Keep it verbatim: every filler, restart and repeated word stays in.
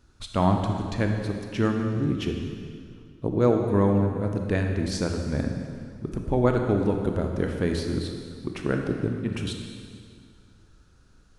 passed on to the tenants of the German Legion, a well-grown and rather dandy set of men, with a poetical look about their faces which rendered them interesting.